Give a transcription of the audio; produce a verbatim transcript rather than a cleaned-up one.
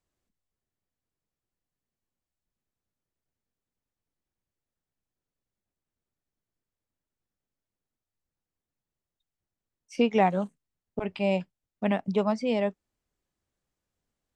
Sí, claro, porque, bueno, yo considero